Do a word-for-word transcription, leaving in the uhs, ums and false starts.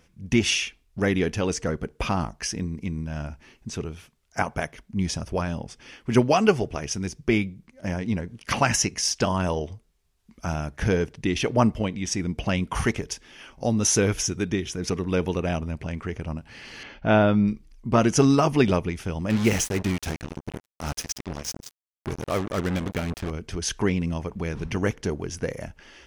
dish radio telescope at Parkes in in, uh, in sort of outback New South Wales, which is a wonderful place, and this big, uh, you know, classic style uh, curved dish. At one point, you see them playing cricket on the surface of the dish. They've sort of leveled it out and they're playing cricket on it. Um, but it's a lovely, lovely film, and yes, they do take a little bit of artistic license with it. I, I remember going to a to a screening of it where the director was there,